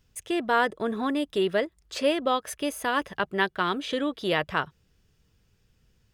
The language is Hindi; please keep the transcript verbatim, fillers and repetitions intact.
इसके बाद उन्होंने केवल छह बॉक्स के साथ अपना काम शुरू किया था।